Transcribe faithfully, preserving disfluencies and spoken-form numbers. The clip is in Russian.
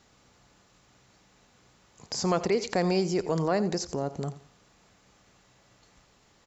смотреть комедии онлайн бесплатно